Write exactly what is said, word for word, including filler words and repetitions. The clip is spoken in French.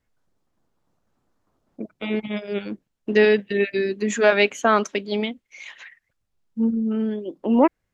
Hum, de, de, de jouer avec ça, entre guillemets. Hum, moi,